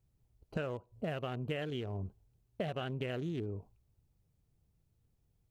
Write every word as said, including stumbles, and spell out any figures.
To evangelion, evangeliu.